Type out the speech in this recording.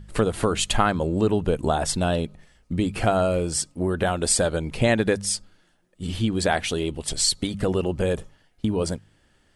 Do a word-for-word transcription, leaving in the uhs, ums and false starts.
for the first time a little bit last night because we're down to seven candidates. He was actually able to speak a little bit. He wasn't